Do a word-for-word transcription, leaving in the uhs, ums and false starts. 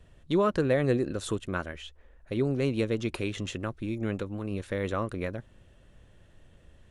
You ought to learn a little of such matters. A young lady of education should not be ignorant of money affairs altogether.